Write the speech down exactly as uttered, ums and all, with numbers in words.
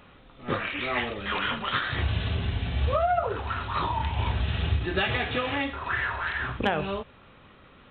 Right, now what do I do? Woo! Did that guy kill me? No. No.